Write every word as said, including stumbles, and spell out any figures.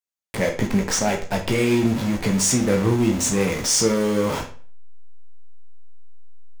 uh, picnic site. Again, you can see the ruins there. So